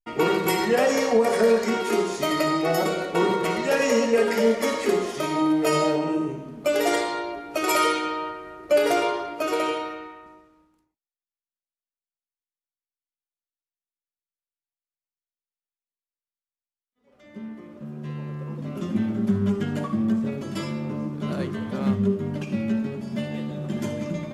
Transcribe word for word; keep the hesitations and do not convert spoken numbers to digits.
والبلاي وحدي تشوفينا والبلاي لكن تشوفينا